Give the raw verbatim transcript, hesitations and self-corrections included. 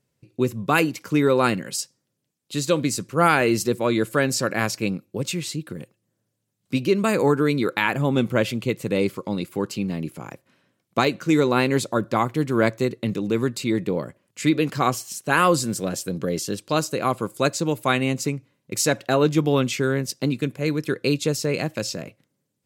with Byte clear aligners. Just don't be surprised if all your friends start asking, what's your secret? Begin by ordering your at-home impression kit today for only fourteen ninety-five dollars. Byte clear aligners are doctor-directed and delivered to your door. Treatment costs thousands less than braces, plus they offer flexible financing, accept eligible insurance, and you can pay with your H S A F S A.